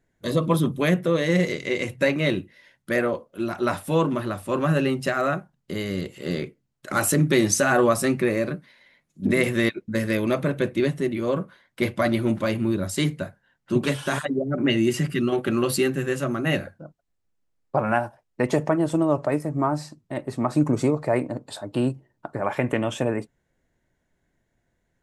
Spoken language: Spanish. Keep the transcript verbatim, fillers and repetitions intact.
Eso por supuesto es- eh, está en él, pero la- las formas, las formas de la hinchada eh, eh, hacen pensar o hacen creer desde, desde una perspectiva exterior que España es un país muy racista. Tú que estás allá me dices que no, que no lo sientes de esa manera. Para nada. De hecho, España es uno de los países más, eh, es más inclusivos que hay. O sea, aquí a la gente no se le